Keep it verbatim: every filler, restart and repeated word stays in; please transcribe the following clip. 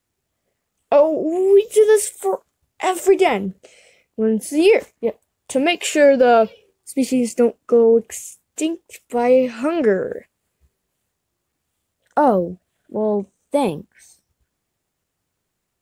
Oh, we do this for every day, once a year. Yeah, to make sure the species don't go extinct by hunger. Oh, well, thanks.